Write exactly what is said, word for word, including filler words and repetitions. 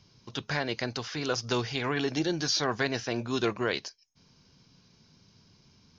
to panic and to feel as though he really didn't deserve anything good or great.